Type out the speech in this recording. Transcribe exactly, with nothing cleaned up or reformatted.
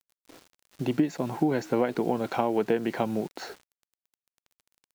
Debates on who has the right to own a car would then become moot.